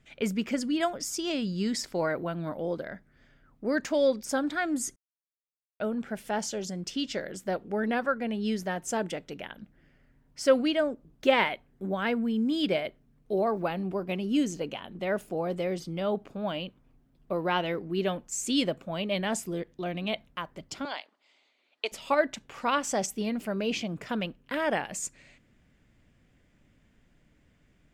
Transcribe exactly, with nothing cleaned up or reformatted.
is because we don't see a use for it when we're older. We're told sometimes own professors and teachers that we're never going to use that subject again. So we don't get why we need it or when we're going to use it again. Therefore, there's no point, or rather, we don't see the point in us le- learning it at the time. It's hard to process the information coming at us